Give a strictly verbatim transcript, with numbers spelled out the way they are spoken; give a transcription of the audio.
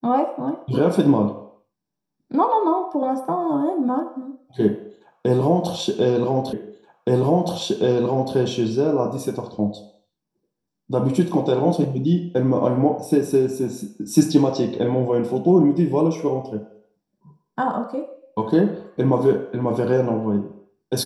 Ouais, ouais. J'ai rien fait de mal. Non, non, non, pour l'instant, rien de mal. Non. Ok. Elle rentre, chez- elle rentre, elle rentre, chez- elle rentrait chez elle à dix-sept heures trente. D'habitude, quand elle rentre, elle me dit, elle me, elle m'en- c'est c'est- c'est- c'est systématique. Elle m'envoie une photo, elle me dit, voilà, je suis rentré. Ah, ok. Ok? Elle m'avait, elle m'avait rien envoyé.